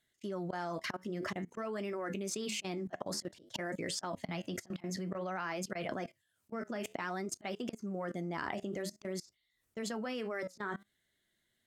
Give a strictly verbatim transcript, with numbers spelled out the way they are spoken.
feel well? How can you kind of grow in an organization, but also take care of yourself? And I think sometimes we roll our eyes, right, at like work-life balance, but I think it's more than that. I think there's there's there's a way where it's not